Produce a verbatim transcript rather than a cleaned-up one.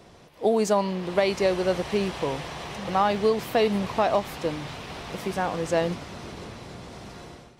always on the radio with other people, and I will phone him quite often if he's out on his own.